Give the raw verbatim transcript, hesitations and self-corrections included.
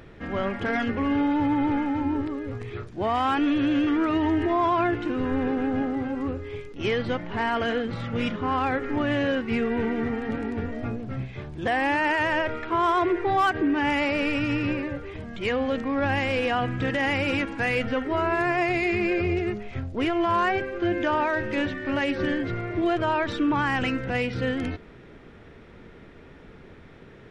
will turn blue. One room or two is a palace, sweetheart, with you. Let come what may, till the gray of today fades away, we'll light the darkest places with our smiling faces.